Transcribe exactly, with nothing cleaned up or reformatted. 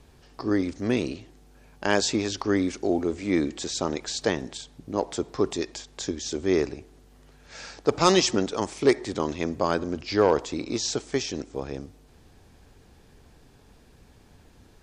grieved me, as he has grieved all of you to some extent, not to put it too severely. The punishment inflicted on him by the majority is sufficient for him.